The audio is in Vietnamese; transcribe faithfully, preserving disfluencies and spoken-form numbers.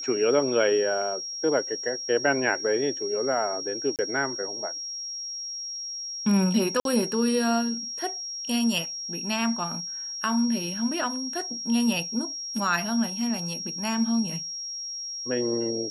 Chủ yếu là người, uh, tức là cái cái cái ban nhạc đấy thì chủ yếu là đến từ Việt Nam phải không bạn? Ừm, thì tôi thì tôi ờ, thích nghe nhạc Việt Nam, còn ông thì không biết ông thích nghe nhạc nước ngoài hơn là hay là nhạc Việt Nam hơn vậy? Mình